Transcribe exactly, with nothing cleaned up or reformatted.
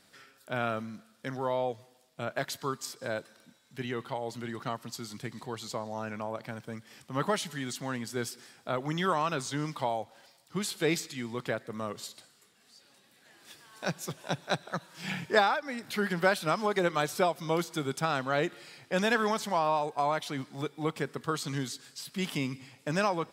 Um, and we're all uh, experts at video calls and video conferences and taking courses online and all that kind of thing. But my question for you this morning is this. Uh, when you're on a Zoom call, whose face do you look at the most? Yeah, I mean, true confession, I'm looking at myself most of the time, right? And then every once in a while, I'll, I'll actually look at the person who's speaking, and then I'll look